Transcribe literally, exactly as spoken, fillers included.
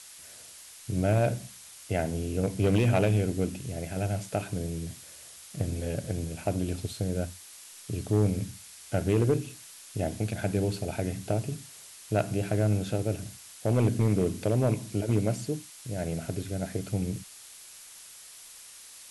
ما يعني يمليه عليه رجولتي. يعني هل انا هستحمل ان ان ان الحد اللي يخصني ده يكون available؟ يعني ممكن حد يبص على حاجه بتاعتي، لا دي حاجه انا مش هقبلها. هما الاتنين دول طالما لم يمسوا، يعني محدش جه ناحيتهم